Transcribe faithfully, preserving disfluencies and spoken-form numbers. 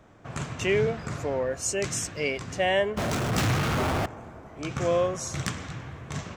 two, four, six, eight, ten equals